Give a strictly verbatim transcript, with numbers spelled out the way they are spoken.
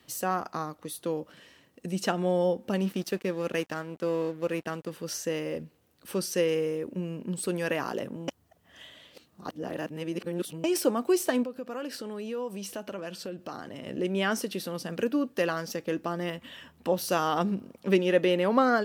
a questo, diciamo, panificio che vorrei tanto, vorrei tanto fosse, fosse un, un sogno reale, un... Insomma, questa in poche parole sono io vista attraverso il pane. Le mie ansie ci sono sempre tutte, l'ansia che il pane possa venire bene o male,